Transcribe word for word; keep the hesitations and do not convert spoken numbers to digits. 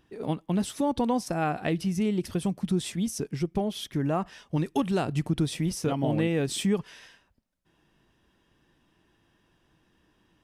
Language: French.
On, on a souvent tendance à, à utiliser l'expression couteau suisse. Je pense que là, on est au-delà du couteau suisse. Clairement, on oui. est sur...